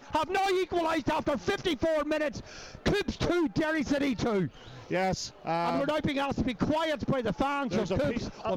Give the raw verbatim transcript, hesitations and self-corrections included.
have now equalised after fifty-four minutes. Coops two, Derry City two. Yes. Um, and we're now being asked to be quiet by the fans of Coops.